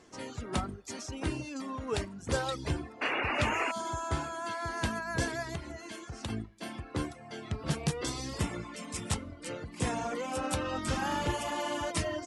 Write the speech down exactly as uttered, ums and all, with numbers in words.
Just run to see who wins the